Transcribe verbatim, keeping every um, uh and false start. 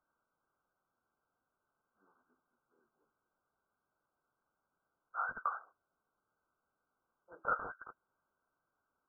確かに。だけど